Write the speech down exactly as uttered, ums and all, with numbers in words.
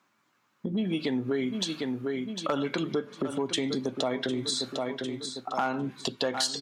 Maybe we can wait. We can wait a little bit before changing the titles, the titles, and the text